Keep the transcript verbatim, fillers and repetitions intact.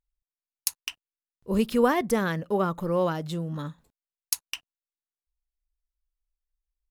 Ũhiki wa Dan ũgakorwo wa Juma.